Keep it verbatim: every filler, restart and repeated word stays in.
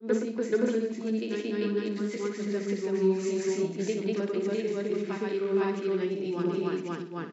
Number sequence number sequence eight eight nine nine one six six seven six seven eight six six. Date of birth is five zero five zero nineteen eighty-one.